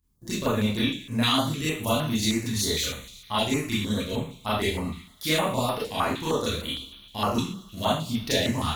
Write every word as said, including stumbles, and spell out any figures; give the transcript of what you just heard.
രണ്ടായിരത്തി പതിനെട്ടിൽ നാദിലെ വൻ വിജയത്തിന് ശേഷം അതേ ടീമിനൊപ്പം അദ്ദേഹം ക്യാ ബാത് ആയി പുറത്തിറങ്ങി. അതും വൻ ഹിറ്റായി മാറി.